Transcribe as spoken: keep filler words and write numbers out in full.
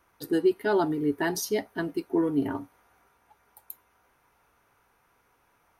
Es dedica a la militància anticolonial.